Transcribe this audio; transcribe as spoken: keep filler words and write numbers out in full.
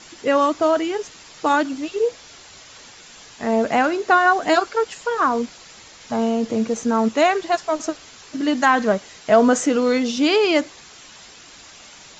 Eu autorizo, pode vir. É, é, então, é, é o que eu te falo. Tem, tem que assinar um termo de responsabilidade. Vai. É uma cirurgia,